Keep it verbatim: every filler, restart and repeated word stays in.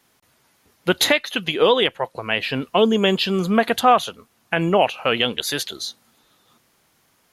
The text of the earlier proclamation only mentions Meketaten, and not her younger sisters.